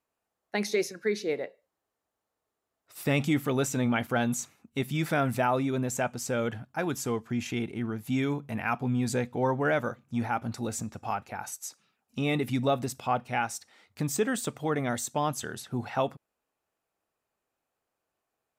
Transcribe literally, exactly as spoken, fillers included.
Thanks, Jason. Appreciate it. Thank you for listening, my friends. If you found value in this episode, I would so appreciate a review in Apple Music or wherever you happen to listen to podcasts. And if you love this podcast, consider supporting our sponsors who help